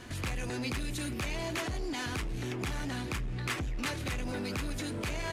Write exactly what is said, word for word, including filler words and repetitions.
Better when we do it together now, now, now. Much better when we do it together.